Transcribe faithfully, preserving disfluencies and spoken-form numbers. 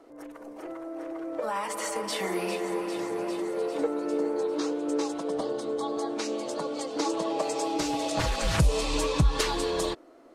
Last century.